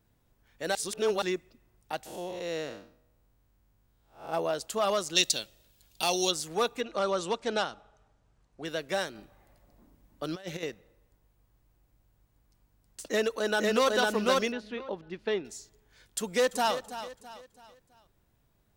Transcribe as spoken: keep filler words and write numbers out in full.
And at I was two hours later, I was working. I was woken up with a gun on my head, and when an order from the Ministry of Defense to get out.